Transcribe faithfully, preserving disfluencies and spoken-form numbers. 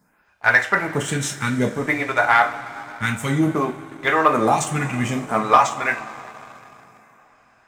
unexpected questions, and we are putting into the app, and for you to get out of the last minute revision and last minute